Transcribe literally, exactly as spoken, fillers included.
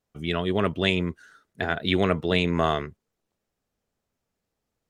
You know, you want to blame, uh, you want to blame, um,